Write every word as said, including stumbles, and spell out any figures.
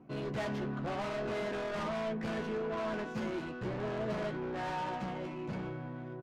that you call later on, cause you wanna say goodnight.